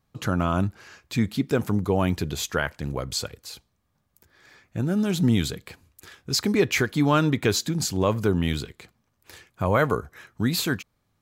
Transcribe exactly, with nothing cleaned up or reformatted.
turn on to keep them from going to distracting websites. And then there's music. This can be a tricky one because students love their music. However, research